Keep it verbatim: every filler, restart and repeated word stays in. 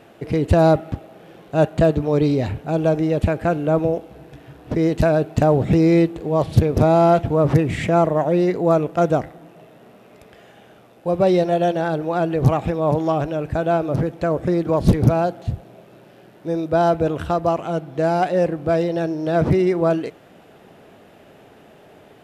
كتاب التدمرية الذي يتكلم في التوحيد والصفات وفي الشرع والقدر. وبين لنا المؤلف رحمه الله أن الكلام في التوحيد والصفات من باب الخبر الدائر بين النفي والإثبات.